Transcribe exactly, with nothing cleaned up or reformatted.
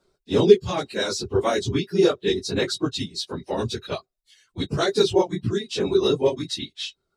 the only podcast that provides weekly updates and expertise from farm to cup. We practice what we preach and we live what we teach.